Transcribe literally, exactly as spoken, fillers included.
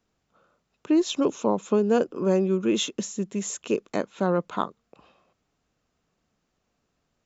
please look for Fernand when you reach Cityscape at Farrer Park